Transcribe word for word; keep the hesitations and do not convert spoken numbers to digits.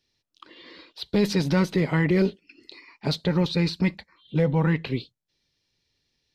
Space is thus the ideal asteroseismic laboratory.